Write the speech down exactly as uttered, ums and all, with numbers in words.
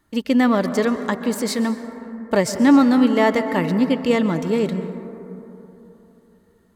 ഇരിക്കുന്ന മെർജറും അക്വിസിഷനും പ്രശ്നമൊന്നുമില്ലാതെ കഴിഞ്ഞു കിട്ടിയാൽ മതിയായിരുന്നു.